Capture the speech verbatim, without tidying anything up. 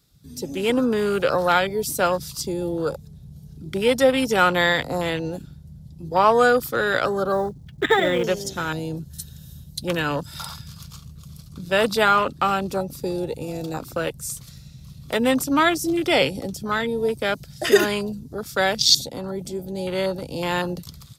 to be in a mood, allow yourself to be a Debbie Downer and wallow for a little period of time, you know, veg out on junk food and Netflix. And then tomorrow's a new day. And tomorrow you wake up feeling refreshed and rejuvenated and